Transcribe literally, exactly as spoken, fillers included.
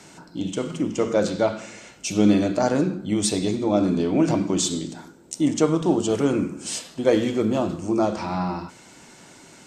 일 절부터 육 절까지가 주변에 있는 다른 이웃에게 행동하는 내용을 담고 있습니다. 일 절부터 오 절은 우리가 읽으면 누구나 다